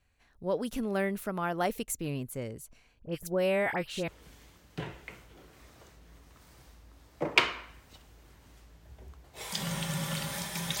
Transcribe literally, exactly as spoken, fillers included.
what we can learn from our life experiences. It's where our share.